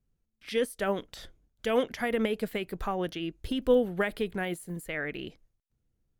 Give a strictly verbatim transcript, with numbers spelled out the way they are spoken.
just don't. Don't try to make a fake apology. People recognize sincerity.